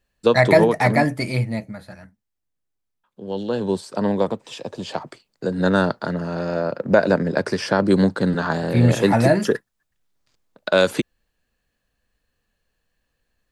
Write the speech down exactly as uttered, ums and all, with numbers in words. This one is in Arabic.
بالظبط. اكلت وهو كمان اكلت ايه هناك مثلا؟ والله بص، انا ما جربتش اكل شعبي، لان انا انا بقلق من الاكل الشعبي، وممكن في ع- مش عيلتي تش... حلال؟ آه، في